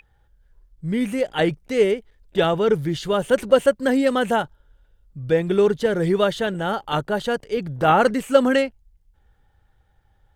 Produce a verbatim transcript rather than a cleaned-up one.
मी जे ऐकतेय त्यावर विश्वासच बसत नाहीये माझा! बेंगलोरच्या रहिवाशांना आकाशात एक दार दिसलं म्हणे!